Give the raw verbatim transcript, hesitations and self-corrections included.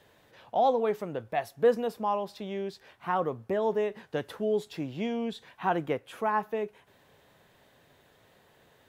All the way from the best business models to use, how to build it, the tools to use, how to get traffic.